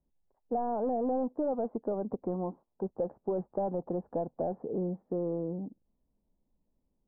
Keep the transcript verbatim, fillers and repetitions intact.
La, la, la lectura básicamente que hemos, que está expuesta de tres cartas es eh,